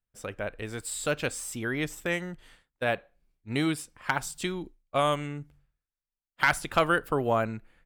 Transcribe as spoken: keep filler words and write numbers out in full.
like that is it's such a serious thing that news has to um has to cover it for one.